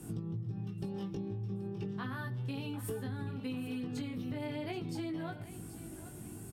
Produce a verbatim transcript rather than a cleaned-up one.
Há quem sambe diferente no